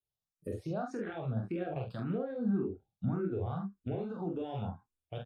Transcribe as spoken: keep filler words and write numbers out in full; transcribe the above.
السياسة العامة في أمريكا منذ منذ ها منذ أوباما